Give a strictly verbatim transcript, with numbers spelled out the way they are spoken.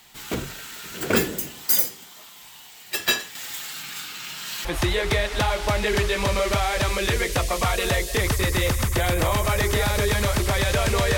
See you get life on the rhythm of my ride, and my lyrics up about electricity. Girl, nobody can do you nothing 'cause you don't know you.